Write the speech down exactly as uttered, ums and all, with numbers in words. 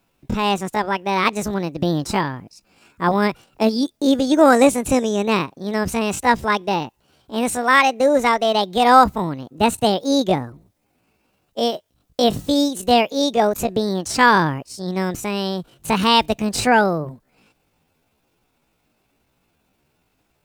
past and stuff like that. I just wanted to be in charge. I want, uh, you, either you going to listen to me or not. You know what I'm saying? Stuff like that. And it's a lot of dudes out there that get off on it. That's their ego. It it feeds their ego to be in charge. You know what I'm saying? To have the control.